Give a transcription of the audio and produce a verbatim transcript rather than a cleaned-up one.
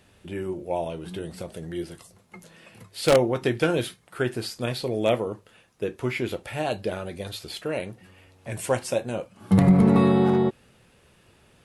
do while I was doing something musical. So what they've done is create this nice little lever that pushes a pad down against the string and frets that note.